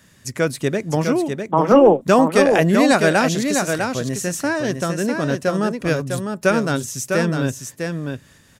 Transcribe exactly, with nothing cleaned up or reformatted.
Syndicat du Québec, bonjour. Du Québec, bonjour. Donc, bonjour. annuler Donc, la relâche, annuler la relâche, c'est pas nécessaire, étant donné qu'on a tellement perdu de temps dans le système, dans le système